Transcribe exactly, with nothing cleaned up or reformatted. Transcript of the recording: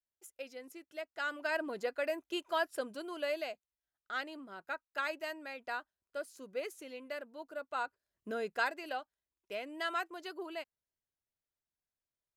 Gas एजन्सींतले कामगार म्हजेकडेन किकोंत समजून उलयले आनी म्हाका कायद्यान मेळटा तो सुबेज सिलिंडर बूक रपाक न्हयकार दिलो तेन्ना मात म्हजें घुंवलें.